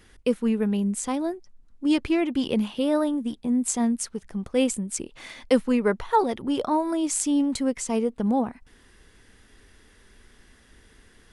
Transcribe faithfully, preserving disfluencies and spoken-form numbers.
If we remain silent, we appear to be inhaling the incense with complacency. If we repel it, we only seem to excite it the more.